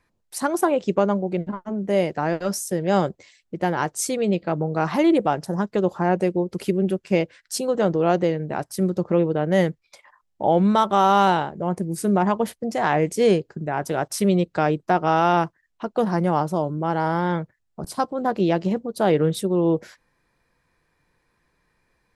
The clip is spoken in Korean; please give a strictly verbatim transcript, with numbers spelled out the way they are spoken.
상상에 기반한 거긴 한데, 나였으면 일단 아침이니까 뭔가 할 일이 많잖아. 학교도 가야 되고 또 기분 좋게 친구들이랑 놀아야 되는데 아침부터 그러기보다는 엄마가 너한테 무슨 말 하고 싶은지 알지? 근데 아직 아침이니까 이따가 학교 다녀와서 엄마랑 어, 차분하게 이야기해보자 이런 식으로